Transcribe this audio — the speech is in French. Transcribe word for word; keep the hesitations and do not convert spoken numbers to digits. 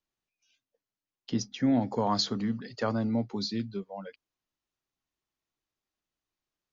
Question encore insoluble, éternellement posée devant la